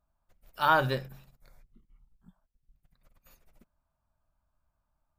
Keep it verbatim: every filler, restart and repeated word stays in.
Ah, de-